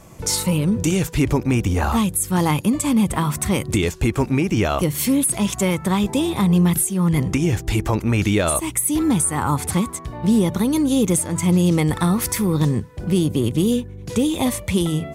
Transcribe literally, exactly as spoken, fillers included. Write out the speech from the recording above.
Film? D F P Punkt Media. Reizvoller Internetauftritt. D F P Punkt Media. Gefühlsechte drei D-Animationen. D F P Punkt Media. Sexy Messeauftritt. Wir bringen jedes Unternehmen auf Touren. w w w Punkt d f p